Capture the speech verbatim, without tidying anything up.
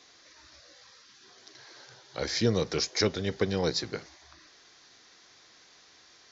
афина ты че то не поняла тебя